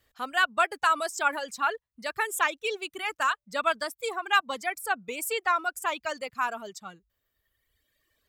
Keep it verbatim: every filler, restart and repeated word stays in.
हमरा बड्ड तामस चढ़ल छल जखन साइकिल विक्रेता जबरदस्ती हमरा बजटसँ बेसी दामक साइकिल देखा रहल छल।